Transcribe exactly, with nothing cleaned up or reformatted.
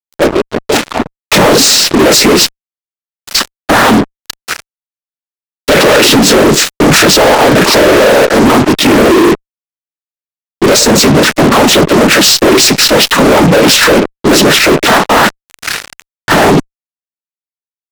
Declarations of interest all declare a non-pecuniary less than significant conflict of interest thirty-six dash twenty-one base trade Elizabeth Street Car Park.